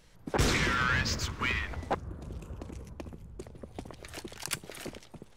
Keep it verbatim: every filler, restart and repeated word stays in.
Terrorists win.